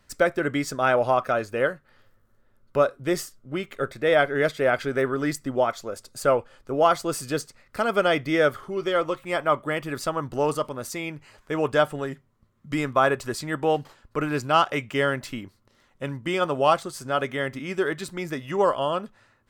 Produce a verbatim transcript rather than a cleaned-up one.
Expect there to be some Iowa Hawkeyes there. But this week, or today, or yesterday actually, they released the watch list. So the watch list is just kind of an idea of who they are looking at. Now, granted, if someone blows up on the scene, they will definitely be invited to the Senior Bowl, but it is not a guarantee. And being on the watch list is not a guarantee either. It just means that you are on